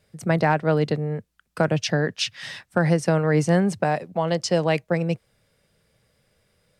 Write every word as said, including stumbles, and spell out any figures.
My dad really didn't go to church for his own reasons, but wanted to like bring the